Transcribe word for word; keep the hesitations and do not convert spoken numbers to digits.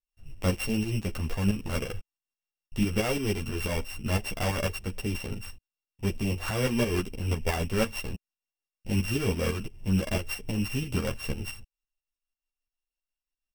by changing the component letter. The evaluated results match our expectations, with the entire load in the y direction, and zero load in the x and z directions.